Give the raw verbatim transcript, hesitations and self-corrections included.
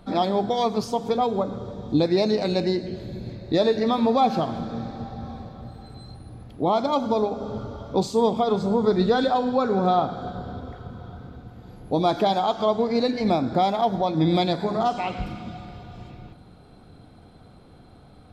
يعني وقوعه في الصف الأول الذي يلي الذي يلي الإمام مباشرة، وهذا أفضل الصفوف، خير صفوف الرجال أولها، وما كان أقرب إلى الإمام كان أفضل ممن يكون أبعد.